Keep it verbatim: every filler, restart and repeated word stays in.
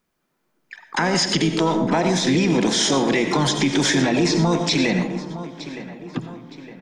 Ha escrito varios libros sobre constitucionalismo chileno.